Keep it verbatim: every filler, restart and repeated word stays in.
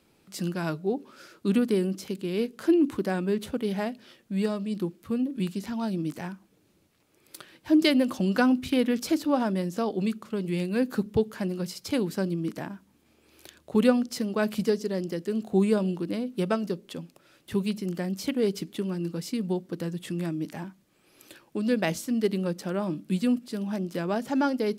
증가하고 의료 대응 체계에 큰 부담을 초래할 위험이 높은 위기 상황입니다. 현재는 건강 피해를 최소화하면서 오미크론 유행을 극복하는 것이 최우선입니다. 고령층과 기저질환자 등 고위험군의 예방접종, 조기 진단, 치료에 집중하는 것이 무엇보다도 중요합니다. 오늘 말씀드린 것처럼 위중증 환자와 사망자의